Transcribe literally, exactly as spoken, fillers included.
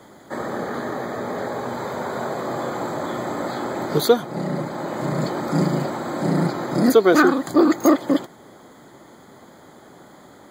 Co? Co, piesku?